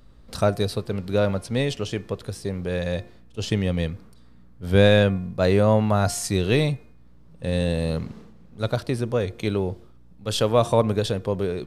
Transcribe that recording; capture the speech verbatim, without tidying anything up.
התחלתי לעשות אתגר עם עצמי, שלושים פודקאסטים ב-שלושים ימים. וביום העשירי, לקחתי איזה ברייק, כאילו, בשבוע האחרון, בגלל שאני פה